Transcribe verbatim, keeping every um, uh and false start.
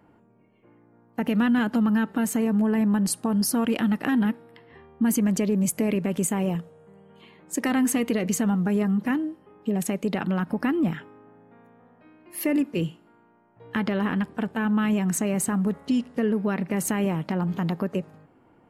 Bagaimana atau mengapa saya mulai mensponsori anak-anak masih menjadi misteri bagi saya. Sekarang saya tidak bisa membayangkan bila saya tidak melakukannya. Felipe adalah anak pertama yang saya sambut di keluarga saya dalam tanda kutip.